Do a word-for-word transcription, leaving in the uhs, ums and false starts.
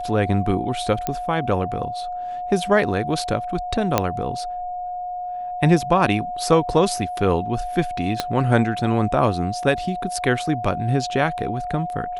leg and boot were stuffed with five dollar bills. His right leg was stuffed with ten dollar bills. And his body so closely filled with fifties, one hundreds, and one thousands that he could scarcely button his jacket with comfort.